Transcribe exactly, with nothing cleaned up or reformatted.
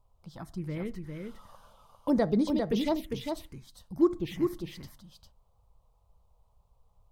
auf die Welt. Auf die Welt. Und da bin ich, mit, da bin beschäftigt. ich beschäftigt. Gut beschäftigt. Gut beschäftigt.